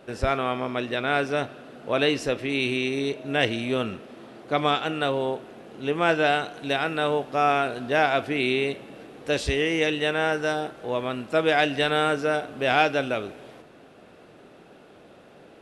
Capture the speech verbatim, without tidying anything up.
الإنسان أمام الجنازة وليس فيه نهي، كما أنه لماذا؟ لأنه قال جاء فيه تشييع الجنازة ومن تبع الجنازة بهذا اللفظ.